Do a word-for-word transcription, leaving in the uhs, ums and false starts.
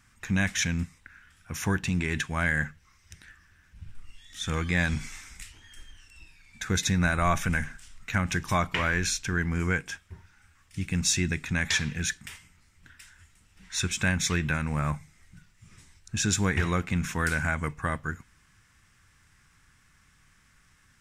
connection of fourteen gauge wire. So again, twisting that off in a counterclockwise to remove it, you can see the connection is substantially done well. This is what you're looking for to have a proper